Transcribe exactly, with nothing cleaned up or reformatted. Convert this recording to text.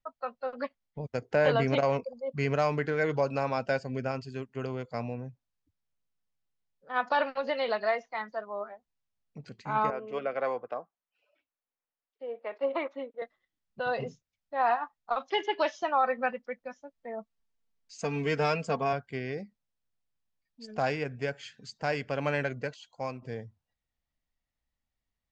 तो तब तो हो सकता है चलो ठीक भीमराव है फिर भी। भीमराव अम्बेडकर का भी बहुत नाम आता है संविधान से जु- जुड़े हुए कामों में। हाँ, पर मुझे नहीं लग रहा इसका आंसर वो है। तो ठीक है, अब जो लग अम्म, रहा है वो बताओ। ठीक है ठीक है ठीक है। तो इसका, अब फिर से क्वेश्चन और एक बार रिपीट कर सकते हो? संविधान सभा के हम्म। स्थायी अध्यक्ष स्थायी परमानेंट अध्यक्ष कौन थे?